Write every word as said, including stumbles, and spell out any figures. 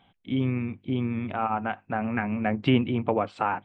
อิง อิง อ่า หนัง หนัง หนัง หนังจีนอิงประวัติศาสตร์